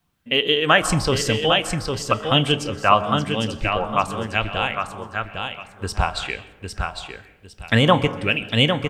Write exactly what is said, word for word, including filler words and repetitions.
It, it might seem so simple. It might seem so simple. Hundreds of thousands, millions of people across the world have died. This past year. This past year. This past year. And they don't get to do anything. And they don't get.